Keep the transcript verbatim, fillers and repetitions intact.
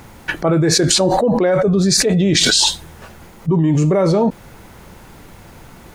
para a decepção completa dos esquerdistas. Domingos Brazão